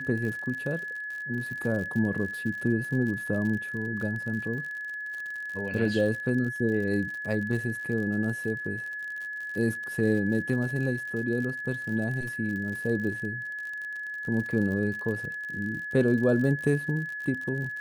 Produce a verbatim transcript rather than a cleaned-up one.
empecé a escuchar música como rockcito y eso me gustaba mucho Guns N' Roses, Lo pero ya buenazo. después no sé, hay veces que uno no sé, pues es- se mete más en la historia de los personajes y no sé, hay veces como que uno ve cosas, y- pero igualmente es un tipo